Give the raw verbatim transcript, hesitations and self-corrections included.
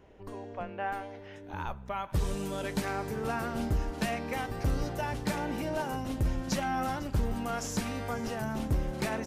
ku pandang. Apapun mereka bilang, tekadku takkan hilang. Jalanku masih panjang.